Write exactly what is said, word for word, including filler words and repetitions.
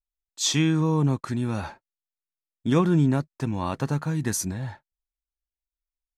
中央の国は夜になっても暖かいですね。